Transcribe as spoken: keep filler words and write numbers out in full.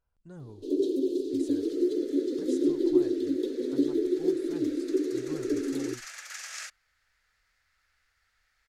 No, he said. Let's talk quietly, and like old friends we were before we...